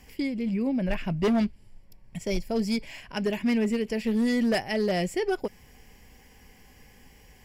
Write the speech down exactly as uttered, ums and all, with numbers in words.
في اليوم نرحب بهم سيد فوزي عبد الرحمن وزير التشغيل السابق